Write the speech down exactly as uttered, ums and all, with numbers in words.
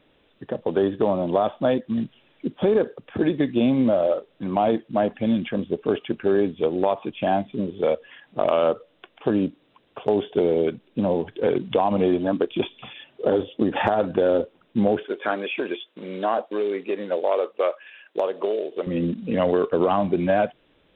a couple of days ago, and then last night. I mean, he played a, a pretty good game, uh, in my my opinion, in terms of the first two periods. Uh, lots of chances, uh, uh, pretty close to, you know, uh, dominating them, but just as we've had uh, most of the time this year, just not really getting a lot of uh, a lot of goals. I mean, you know, we're around the net.